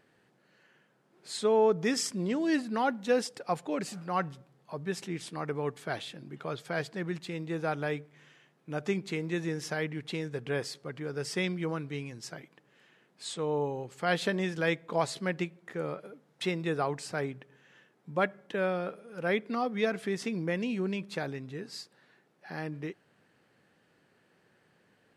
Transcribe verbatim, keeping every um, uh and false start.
So this new is not just, of course, it's not, obviously it's not about fashion, because fashionable changes are like, nothing changes inside, you change the dress, but you are the same human being inside. So fashion is like cosmetic uh, changes outside. But uh, right now we are facing many unique challenges, and